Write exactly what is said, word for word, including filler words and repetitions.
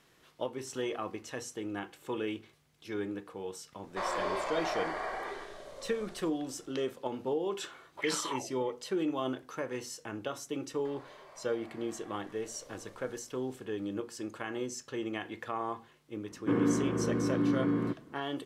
Obviously, I'll be testing that fully during the course of this demonstration. Two tools live on board. This is your two in one crevice and dusting tool, so you can use it like this as a crevice tool for doing your nooks and crannies, cleaning out your car in between your seats, et cetera. And